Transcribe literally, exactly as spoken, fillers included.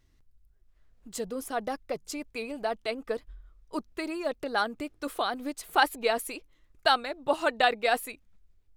ਜਦੋਂ ਸਾਡਾ ਕੱਚੇ ਤੇਲ ਦਾ ਟੈਂਕਰ ਉੱਤਰੀ ਅਟਲਾਂਟਿਕ ਤੂਫਾਨ ਵਿੱਚ ਫਸ ਗਿਆ ਸੀ ਤਾਂ ਮੈਂ ਬਹੁਤ ਡਰ ਗਿਆ ਸੀ।